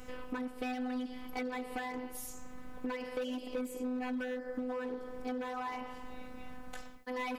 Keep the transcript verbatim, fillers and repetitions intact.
my family, and my friends. My faith is number one in my life. When I